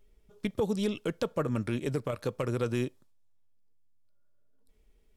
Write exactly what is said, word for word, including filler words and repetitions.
பிற்பகுதியில் எட்டப்படும் என்று எதிர்பார்க்கப்படுகிறது.